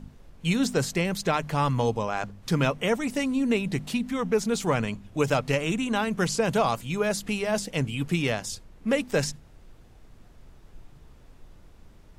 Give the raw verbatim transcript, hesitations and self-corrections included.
Use the Stamps dot com mobile app to mail everything you need to keep your business running with up to eighty-nine percent off U S P S and U P S. Make the